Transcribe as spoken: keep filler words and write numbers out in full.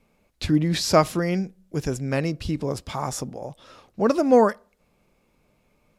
to reduce suffering with as many people as possible. One of the more